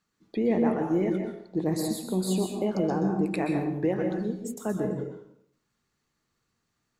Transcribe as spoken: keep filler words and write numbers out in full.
P à l'arrière de la suspension air-lame des canons Berliet-Stradaire.